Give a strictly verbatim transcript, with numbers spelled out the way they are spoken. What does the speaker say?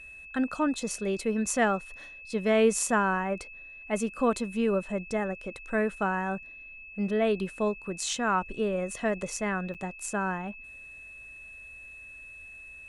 Unconsciously to himself, Gervase sighed as he caught a view of her delicate profile, and Lady Fulkwood's sharp ears heard the sound of that sigh.